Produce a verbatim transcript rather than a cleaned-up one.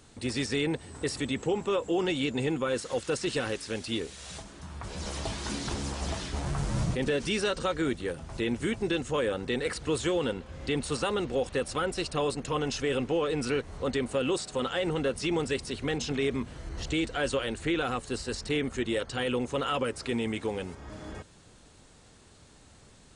Die Sie sehen, ist für die Pumpe ohne jeden Hinweis auf das Sicherheitsventil. Hinter dieser Tragödie, den wütenden Feuern, den Explosionen, dem Zusammenbruch der zwanzigtausend Tonnen schweren Bohrinsel und dem Verlust von hundertsiebenundsechzig Menschenleben steht also ein fehlerhaftes System für die Erteilung von Arbeitsgenehmigungen.